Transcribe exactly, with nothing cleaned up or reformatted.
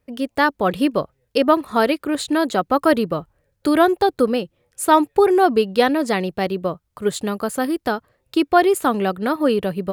ଗୀତା ପଢ଼ିବ ଏବଂ ହରେ କୃଷ୍ଣ ଜପ କରିବ, ତୁରନ୍ତ ତୁମେ ସମ୍ପୂର୍ଣ୍ଣ ବିଜ୍ଞାନ ଜାଣିପାରିବ କୃଷ୍ଣଙ୍କ ସହିତ କିପରି ସଂଲଗ୍ନ ହୋଇ ରହିବ ।